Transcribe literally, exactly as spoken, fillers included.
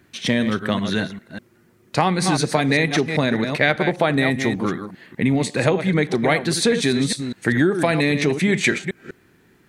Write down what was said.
Chandler comes in. Thomas is a financial planner with Capital Financial Group, and he wants to help you make the right decisions for your financial future.